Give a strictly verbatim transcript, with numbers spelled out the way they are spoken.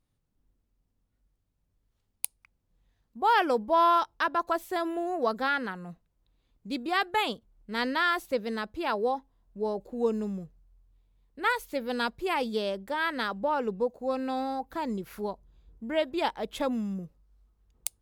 Bɔɔlo bɔ abakɔsɛm mu wɔ Ghana no, dibea bɛn na na Stephen Appiah wɔ wɔ kuo no mu. Na Stephen Appiah yɛ Ghana bɔɔlo bɔkuo no kannifoɔ berɛ bi a atwam mu.